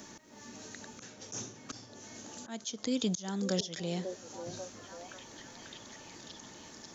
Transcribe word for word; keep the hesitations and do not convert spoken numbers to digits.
а четыре джанга желе